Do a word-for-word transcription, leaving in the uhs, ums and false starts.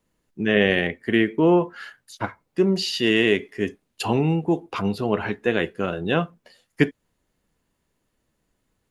네. 그리고 가끔씩 그 전국 방송을 할 때가 있거든요. 그